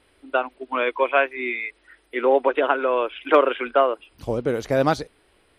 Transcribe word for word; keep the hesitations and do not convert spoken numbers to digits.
juntan un cúmulo de cosas y, y luego pues llegan los, los resultados. Joder, pero es que además